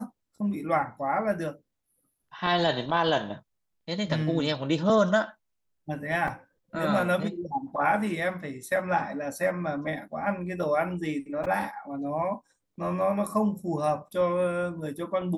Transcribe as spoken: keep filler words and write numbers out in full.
không bị loãng quá là được. Hai lần đến ba lần à? Thế thì thằng cu Ừ. thì em còn đi hơn á. Mà thế à? Nếu mà Ờ, nó thế bị loãng quá thì em phải xem lại là xem mà mẹ có ăn cái đồ ăn gì nó lạ và nó nó nó nó không phù hợp cho người cho con bú